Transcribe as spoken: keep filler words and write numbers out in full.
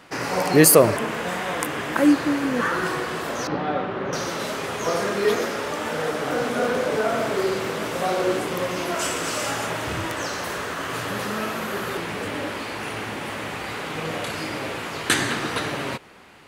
Listo. Ay,